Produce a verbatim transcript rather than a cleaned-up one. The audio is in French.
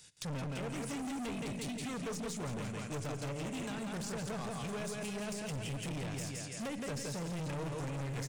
To know everything you need to keep your business running with up to eighty-nine percent off U S P S and G P S. Make the Sony no-brainer